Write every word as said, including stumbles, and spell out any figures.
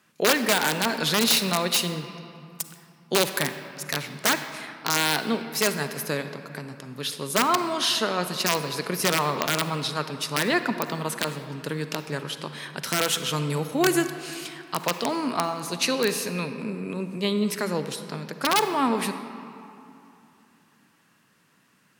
Ольга, она женщина очень ловкая, скажем так. А, ну, все знают историю о том, как она там вышла замуж. Сначала, значит, закрутировала роман с женатым человеком, потом рассказывала в интервью Татлеру, что от хороших жен не уходит. А потом а, случилось, ну, ну, я не сказала бы, что там это карма, в общем,